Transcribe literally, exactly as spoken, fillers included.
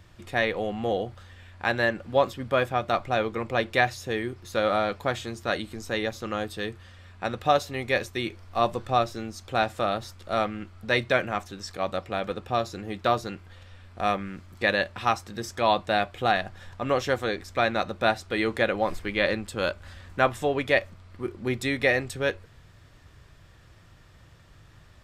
K or more. And then once we both have that player, we're going to play Guess Who. So uh, questions that you can say yes or no to. And the person who gets the other person's player first, um, they don't have to discard their player, but the person who doesn't um, get it has to discard their player. I'm not sure if I explained that the best, but you'll get it once we get into it. Now, before we get, we, we do get into it,